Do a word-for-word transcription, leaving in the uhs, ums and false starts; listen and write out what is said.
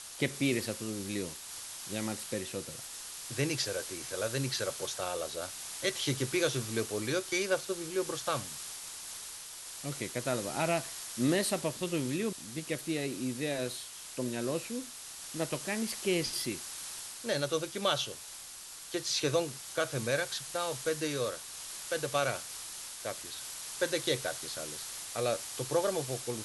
και πήρες αυτό το βιβλίο για να μάθεις περισσότερα? Δεν ήξερα τι ήθελα, δεν ήξερα πώς θα άλλαζα. Έτυχε και πήγα στο βιβλιοπωλείο και είδα αυτό το βιβλίο μπροστά μου. Οκ, okay, κατάλαβα. Άρα μέσα από αυτό το βιβλίο μπήκε αυτή η ιδέα στο μυαλό σου να το κάνεις και εσύ. Ναι, να το δοκιμάσω. Και έτσι σχεδόν κάθε μέρα ξυπνάω πέντε η ώρα. Πέντε παρά κάποιες. Πέντε και κάποιες άλλες. Αλλά το πρόγραμμα που ακολουθώ